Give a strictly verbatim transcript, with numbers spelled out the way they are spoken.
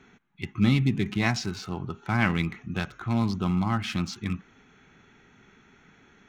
It may be the gases of the firing that caused the Martians in